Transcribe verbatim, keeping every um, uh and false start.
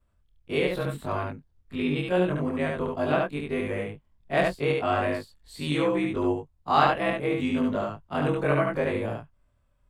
ਇਹ ਸੰਸਥਾਨ ਕਲੀਨਿਕਲ ਨਮੂਨਿਆਂ ਤੋਂ ਅਲੱਗ ਕੀਤੇ ਗਏ ਐੱਸਏਆਰਐੱਸ ਸੀਓਵੀ ਦੋ ਆਰਐੱਨਏ ਜੀਨੋਮ ਦਾ ਅਨੁਕ੍ਰਮਣ ਕਰੇਗਾ।